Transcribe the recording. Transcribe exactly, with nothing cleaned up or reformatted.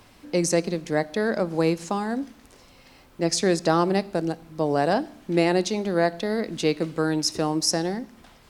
Executive Director of Wave Farm. Next here is Dominic Boletta, Managing Director, Jacob Burns Film Center.